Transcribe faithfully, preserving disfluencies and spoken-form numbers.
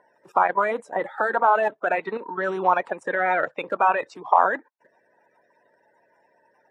fibroids. I'd heard about it, but I didn't really want to consider it or think about it too hard.